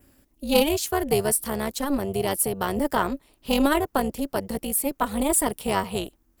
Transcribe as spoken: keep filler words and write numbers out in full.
येळेश्व़र देवस्थानाच्या मंदिराचे बांधकाम हेमाडपंथी पद्धतीचे पाहण्यासारखे आहे.